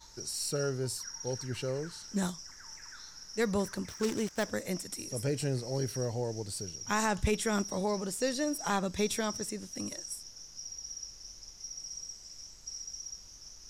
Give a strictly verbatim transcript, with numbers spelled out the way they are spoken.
service both your shows? No. They're both completely separate entities. So Patreon is only for Horrible Decisions? I have Patreon for Horrible Decisions. I have a Patreon for See the Thing Is.